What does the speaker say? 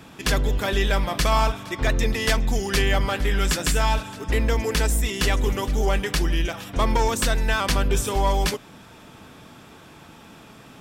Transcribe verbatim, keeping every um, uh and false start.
Itakukalila mabal nikatindi ya mkule ya mandilo zazal udindo munasi ya kunokuwa ndikulila mambo sana manduso wa